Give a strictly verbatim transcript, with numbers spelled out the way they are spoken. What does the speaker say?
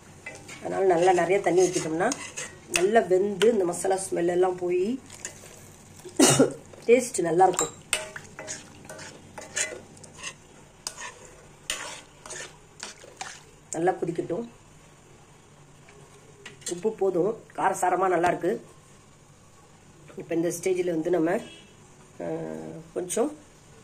அதனால நல்லா நிறைய தண்ணி ஊற்றிட்டோம்னா நல்லா வெந்து இந்த மசாலா ஸ்மெல் எல்லாம் போய் டேஸ்ட் நல்லா இருக்கும். நல்லா கொதிக்கட்டும். உப்பு போதும், காரசாரமாக நல்லா இருக்கு. இப்போ இந்த ஸ்டேஜில் வந்து நம்ம கொஞ்சம்